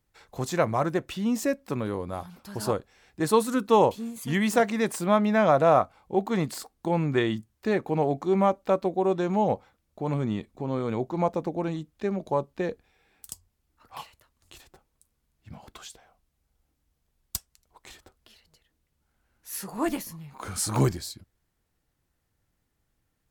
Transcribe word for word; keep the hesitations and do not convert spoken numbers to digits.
こちらまるでピンセットのような細いで、そうすると指先でつまみながら奥に突っ込んでいって、この奥まったところでもこのふうにこのように奥まったところに行ってもこうやってあ切れた。今落としたよ。切れた。切れてる。すごいですね。すごいですよ。